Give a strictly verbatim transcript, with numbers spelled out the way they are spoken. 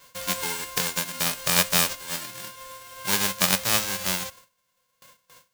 people reported that more than five thousand homes